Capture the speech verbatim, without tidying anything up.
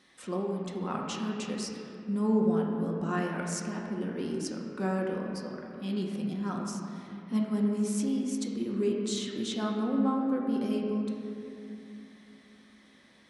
flow into our churches, no one will buy our scapularies or girdles or anything else, and when we cease to be rich, we shall no longer be able to